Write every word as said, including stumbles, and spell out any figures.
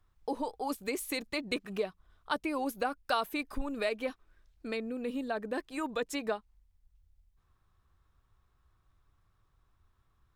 ਉਹ ਉਸ ਦੇ ਸਿਰ 'ਤੇ ਡਿੱਗ ਗਿਆ ਅਤੇ ਉਸ ਦਾ ਕਾਫ਼ੀ ਖ਼ੂਨ ਵਹਿ ਗਿਆ। ਮੈਨੂੰ ਨਹੀਂ ਲੱਗਦਾ ਕੀ ਉਹ ਬਚੇਗਾ।